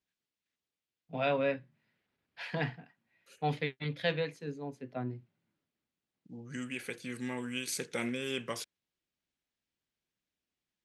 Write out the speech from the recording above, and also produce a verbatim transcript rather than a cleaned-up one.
Ouais, ouais. On fait une très belle saison cette année. Oui, oui, effectivement, oui, cette année, Barç